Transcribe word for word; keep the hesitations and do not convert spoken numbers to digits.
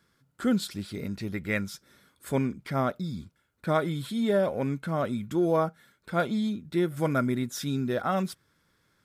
Künstliche Intelligenz von K I. K I hier und K I dort, K I, de Wundermedizin der Arns.